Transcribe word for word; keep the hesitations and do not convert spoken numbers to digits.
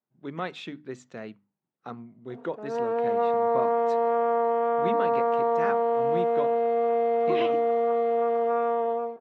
we might shoot this day and we've got this location, but we might get kicked out and we've got, you know,